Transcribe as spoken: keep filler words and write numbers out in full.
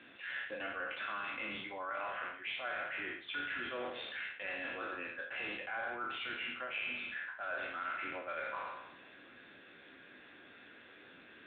the number of time any U R L from your site appeared in search results, and was it the paid AdWords search impressions, uh, the amount of people that have